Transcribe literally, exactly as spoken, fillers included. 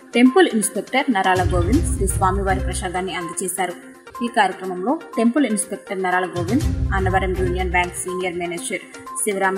Temple inspector నరాల గోవింద్ శ్రీ స్వామివారి ప్రసాదాన్ని అందజేశారు. ఈ కార్యక్రమంలో టెంపుల్ ఇన్స్పెక్టర్ నరాల Govind, Annavaram union bank senior manager Shivarama